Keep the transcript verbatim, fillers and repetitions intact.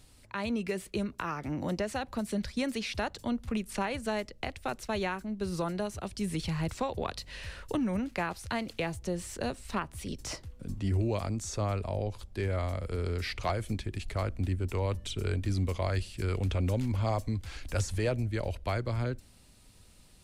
einiges im Argen. Und deshalb konzentrieren sich Stadt und Polizei seit etwa zwei Jahren besonders auf die Sicherheit vor Ort. Und nun gab es ein erstes äh, Fazit. Die hohe Anzahl auch der äh, Streifentätigkeiten, die wir dort äh, in diesem Bereich äh, unternommen haben, das werden wir auch beibehalten.